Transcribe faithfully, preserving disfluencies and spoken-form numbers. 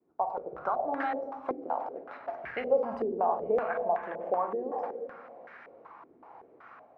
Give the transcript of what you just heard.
wat er op dat moment verteld werd. Dit was natuurlijk wel een heel erg makkelijk voorbeeld.